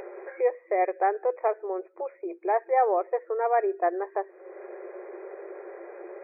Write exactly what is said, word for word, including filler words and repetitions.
Si és certa en tots els mons possibles, llavors és una veritat necessària.